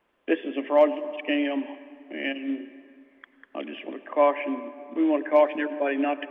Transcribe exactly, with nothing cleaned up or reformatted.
this is a fraudulent scam, and I just want to caution, we want to caution everybody not to